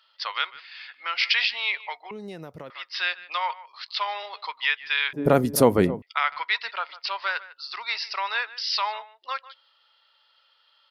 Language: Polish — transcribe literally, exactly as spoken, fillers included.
Mężczyźni ogólnie na prawicy, no, chcą kobiety prawicowej, a kobiety prawicowe z drugiej strony są, no,